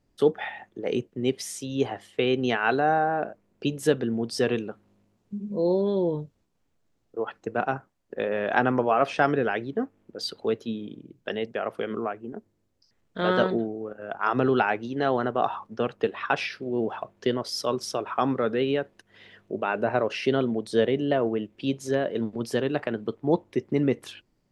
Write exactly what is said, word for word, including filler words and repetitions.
الصبح لقيت نفسي هفاني على بيتزا بالموتزاريلا. اوه. رحت بقى. آه، انا ما بعرفش اعمل العجينه، بس اخواتي بنات بيعرفوا يعملوا العجينه. اه. بدأوا آه، عملوا العجينه، وانا بقى حضرت الحشو وحطينا الصلصه الحمرا ديت. وبعدها رشينا الموتزاريلا والبيتزا. الموتزاريلا كانت بتمط اتنين متر.